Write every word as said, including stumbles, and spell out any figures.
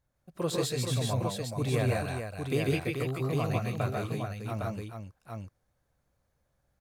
Proses ni समाव कुरियारा बे पेकेटखौ लांनायनि बागै आं